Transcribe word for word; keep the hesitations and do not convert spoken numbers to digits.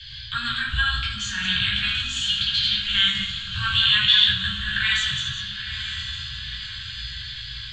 On the Republican side, everything seemed to depend upon the action of progressives.